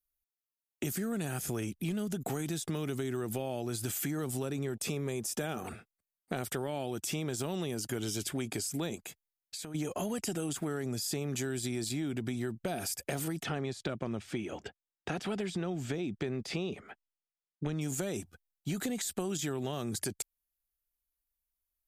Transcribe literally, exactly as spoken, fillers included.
If you're an athlete, you know the greatest motivator of all is the fear of letting your teammates down. After all, a team is only as good as its weakest link. So you owe it to those wearing the same jersey as you to be your best every time you step on the field. That's why there's no vape in team. When you vape, you can expose your lungs to